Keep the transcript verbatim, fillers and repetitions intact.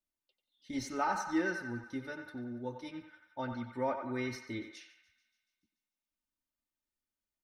His last years were given to working on the Broadway stage.